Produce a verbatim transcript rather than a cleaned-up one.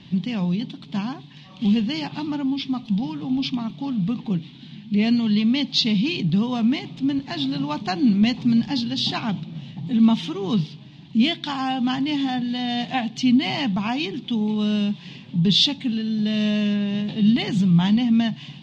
نتاعو يتقطع، وهذا أمر مش مقبول ومش معقول بالكل، لأنه اللي مات شهيد هو مات من أجل الوطن، مات من أجل الشعب. المفروض يقع معناها الاعتناء بعائلته بالشكل اللازم، معناه ما